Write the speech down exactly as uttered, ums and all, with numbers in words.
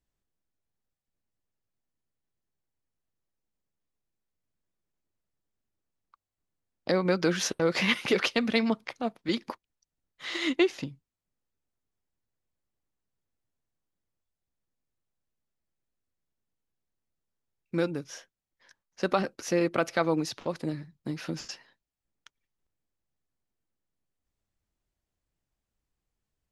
Eu, meu Deus do céu, eu, que- eu quebrei uma clavícula. Enfim. Meu Deus. Você, pa- você praticava algum esporte, né, na infância?